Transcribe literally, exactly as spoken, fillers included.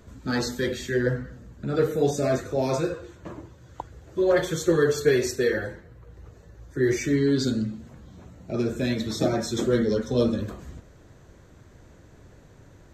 Nice fixture. Another full-size closet. A little extra storage space there for your shoes and other things besides just regular clothing.